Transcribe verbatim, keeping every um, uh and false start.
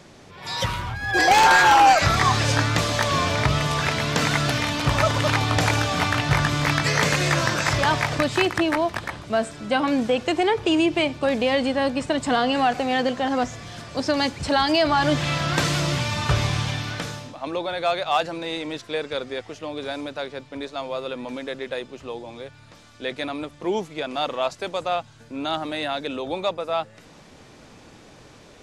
क्या खुशी थी वो, बस जब हम देखते थे ना टीवी पे कोई डेयर जीता किस तरह छलांगे मारते, मेरा दिल करता बस उस समय छलांगे मारूं। हम लोगों ने कहा कि आज हमने ये इमेज क्लियर कर दिया। कुछ लोगों के जहन में था कि शायद पिंडी इस्लामाबाद वाले मम्मी डैडी टाइप कुछ लोग होंगे, लेकिन हमने प्रूव किया ना रास्ते पता ना हमें यहाँ के लोगों का पता।